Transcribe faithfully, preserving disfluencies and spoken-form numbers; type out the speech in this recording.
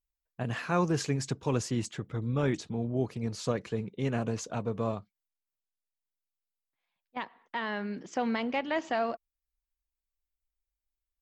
and how this links to policies to promote more walking and cycling in Addis Ababa. Yeah, um, so Mengedle, so